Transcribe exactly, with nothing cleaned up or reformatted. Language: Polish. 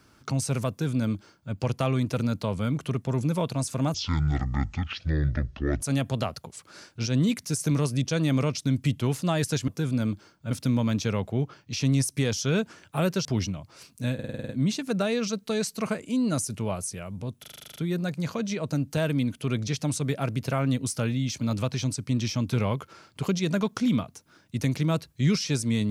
konserwatywnym portalu internetowym, który porównywał transformację energetyczną do płacenia podatków. Że nikt z tym rozliczeniem rocznym P I T-ów, no a jesteśmy aktywnym w tym momencie roku i się nie spieszy, ale też późno. E, mi się wydaje, że to jest trochę inna sytuacja, bo tu jednak nie chodzi o ten termin, który gdzieś tam sobie arbitralnie ustaliliśmy na dwa tysiące pięćdziesiąty rok. Tu chodzi jednak o klimat. I ten klimat już się zmieni.